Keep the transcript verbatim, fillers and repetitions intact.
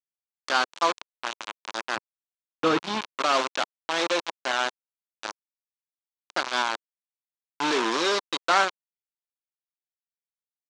การเข้าถึงนะครับโดยที่เราจะไม่ได้ทำงานสั่งงานหรือติดตั้ง